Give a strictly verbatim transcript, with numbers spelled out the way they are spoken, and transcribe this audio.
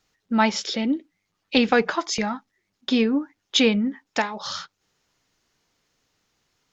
maes llyn, ei foicotio, giw, gin, dawch.